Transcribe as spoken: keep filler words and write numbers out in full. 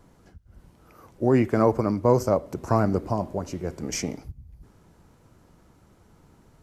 Or you can open them both up to prime the pump once you get the machine.